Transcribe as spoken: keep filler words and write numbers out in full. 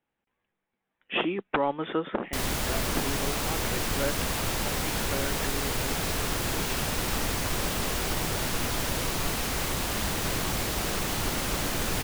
She promises him that he will not regret asking her to